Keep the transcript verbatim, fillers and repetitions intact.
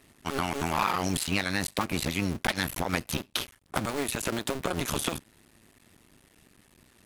Non, non, ah, on me signale à l'instant qu'il s'agit d'une panne informatique. Ah bah oui, ça, ça m'étonne pas, Microsoft